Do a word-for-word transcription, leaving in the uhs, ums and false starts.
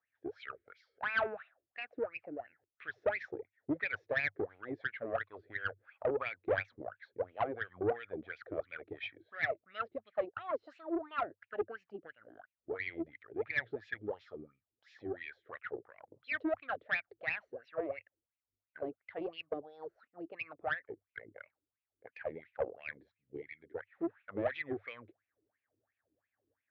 the surface. Well, that's what we can learn. Precisely. We've got a stack of research articles here all about gasworks, and we know they're more than just cosmetic issues. Right. Most people say, oh, it's just a little note, but it goes deeper than that. Way deeper. They can actually signal some serious structural problems. You're talking about trapped gases, right? Like tiny bubbles leaking apart? Oh, bingo. A tiny fault line just waiting to dry. Imagine you found